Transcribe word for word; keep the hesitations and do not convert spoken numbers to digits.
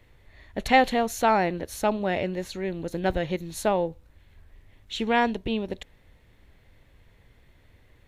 a telltale sign that somewhere in this room was another hidden soul. She ran the beam of the